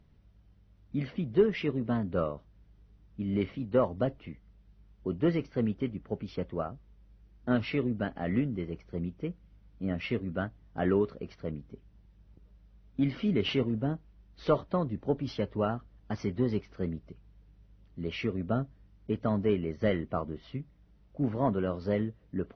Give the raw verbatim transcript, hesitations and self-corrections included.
Il fit deux chérubins d'or. Il les fit d'or battu, aux deux extrémités du propitiatoire, un chérubin à l'une des extrémités et un chérubin à l'autre extrémité. Il fit les chérubins sortant du propitiatoire à ses deux extrémités. Les chérubins étendaient les ailes par-dessus, couvrant de leurs ailes le